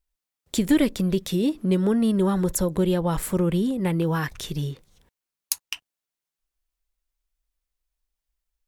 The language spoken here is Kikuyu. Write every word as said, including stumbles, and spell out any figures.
Kithure Kindiki nĩ mũnini wa mũtongoria wa bũrũri na nĩ wakiri.